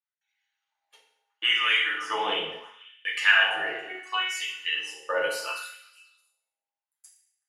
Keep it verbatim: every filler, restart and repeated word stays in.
He later joined the cadre, replacing his predecessor.